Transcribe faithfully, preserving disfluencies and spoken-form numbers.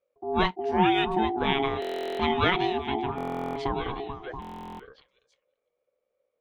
What drew you to Atlanta, and why do you think it was so